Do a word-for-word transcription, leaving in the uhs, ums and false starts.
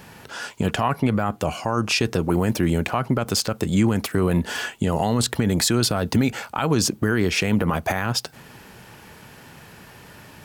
You know, talking about the hard shit that we went through, you know, talking about the stuff that you went through and, you know, almost committing suicide. To me, I was very ashamed of my past.